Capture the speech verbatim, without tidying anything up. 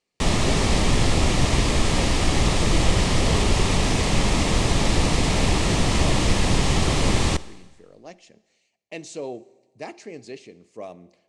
Free and fair election. And so that transition from